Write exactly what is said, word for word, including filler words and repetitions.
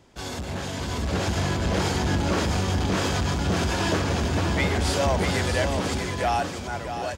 Be yourself, give it everything you got, no matter what.